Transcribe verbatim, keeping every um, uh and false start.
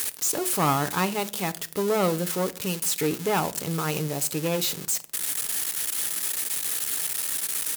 So far, I had kept below the fourteenth Street belt in my investigations.